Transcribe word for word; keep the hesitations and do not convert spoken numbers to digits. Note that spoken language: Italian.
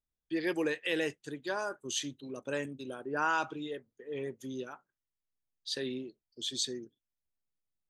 pieghevole elettrica, così tu la prendi, la riapri e, e via. Sei, così sei